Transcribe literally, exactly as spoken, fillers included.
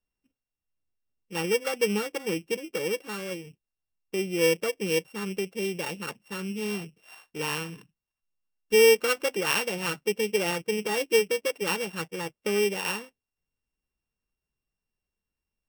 Mà lúc đó tôi mới có mười chín tuổi thôi. Tôi vừa tốt nghiệp xong, tôi thi đại học xong ha, là chưa có kết quả đại học, tôi thi đại học kinh tế chưa có kết quả đại học là tôi đã